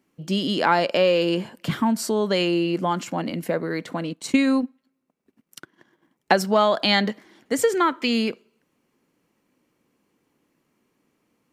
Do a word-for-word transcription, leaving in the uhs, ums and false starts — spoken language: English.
D E I A Council. They launched one in February twenty-two as well. And this is not the